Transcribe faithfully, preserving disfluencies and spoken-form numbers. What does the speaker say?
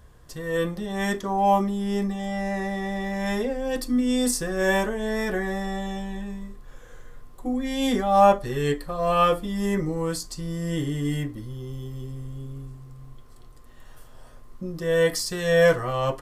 Tende Domine et miserere, quia peccavimus tibi. Dextera